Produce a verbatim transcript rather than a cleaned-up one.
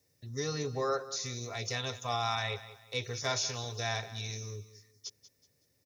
really work to identify a professional that you